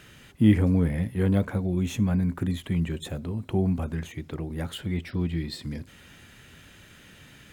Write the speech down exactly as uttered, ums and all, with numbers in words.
이 경우에 연약하고 의심하는 그리스도인조차도 도움받을 수 있도록 약속이 주어져 있으며